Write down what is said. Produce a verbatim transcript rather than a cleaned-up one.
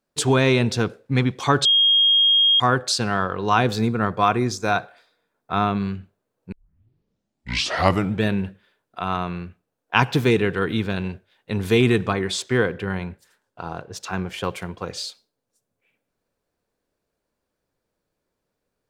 its way into maybe parts, parts in our lives and even our bodies that um, just haven't been um, activated or even invaded by your spirit during uh, this time of shelter in place.